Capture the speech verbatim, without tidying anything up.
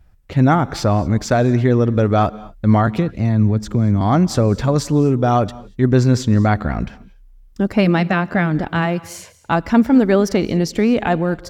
Canuck. So I'm excited to hear a little bit about the market and what's going on. So tell us a little bit about your business and your background. Okay, my background. I uh, come from the real estate industry. I worked